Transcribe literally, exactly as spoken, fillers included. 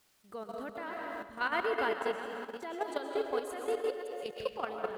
ଗନ୍ଧଟା ଭାରି ବାଜେ। ଚାଲ ଜଲ୍ଦି ପଇସା ଦେଇକି ଏଠୁ ପଳେଇବା।